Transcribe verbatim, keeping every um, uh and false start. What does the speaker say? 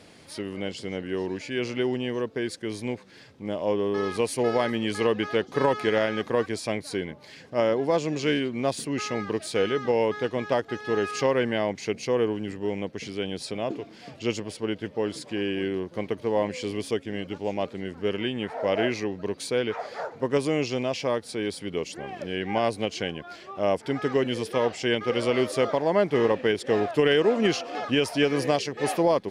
Wewnętrzne na Białorusi. Jeżeli Unia Europejska znów za słowami nie zrobi te kroki, realne kroki sankcyjne. Uważam, że nas słyszą w Brukseli, bo te kontakty, które wczoraj miałem, przedwczoraj, również byłem na posiedzeniu Senatu Rzeczypospolitej Polskiej, kontaktowałem się z wysokimi dyplomatami w Berlinie, w Paryżu, w Brukseli, pokazują, że nasza akcja jest widoczna i ma znaczenie. W tym tygodniu została przyjęta rezolucja Parlamentu Europejskiego, w której również jest jeden z naszych postulatów.